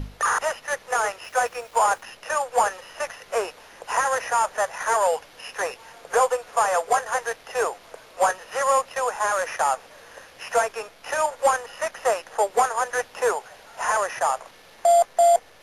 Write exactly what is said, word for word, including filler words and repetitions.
District nine, striking blocks two one six eight, Harrishoff at Harold Street. Building fire one hundred two, one oh two Harrishoff. Striking two one six eight for one hundred two Harrishoff.